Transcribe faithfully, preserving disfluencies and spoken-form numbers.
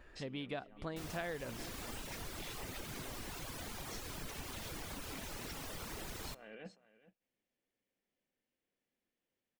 Maybe you got plain tired of it.